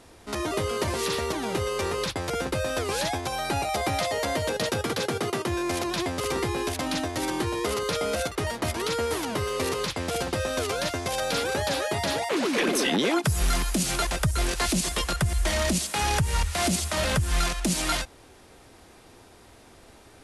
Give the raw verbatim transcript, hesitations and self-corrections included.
Continue.